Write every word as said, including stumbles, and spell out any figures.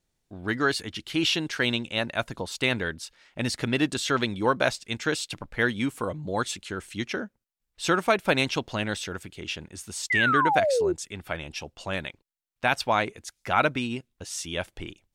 rigorous education, training, and ethical standards, and is committed to serving your best interests to prepare you for a more secure future? Certified Financial Planner certification is the standard of excellence in financial planning. That's why it's gotta be a C F P.